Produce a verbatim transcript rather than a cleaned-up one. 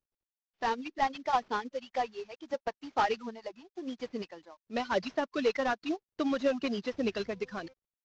Family planning का आसान तरीका ये है कि जब पत्ती फारिग होने लगे तो नीचे से निकल जाओ। मैं हाजी साहब को लेकर आती हूँ, तुम मुझे उनके नीचे से निकल कर दिखाना।